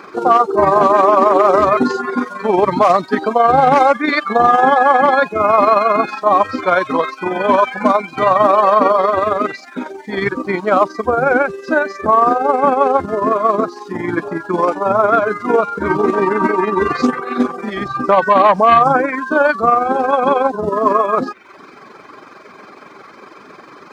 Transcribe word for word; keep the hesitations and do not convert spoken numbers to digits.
Vakars, kur man tik labi klājās, apskaidrots top mans gars. Pirtiņās veces tavas, silti to redzot kļūst. Istabā maize garos,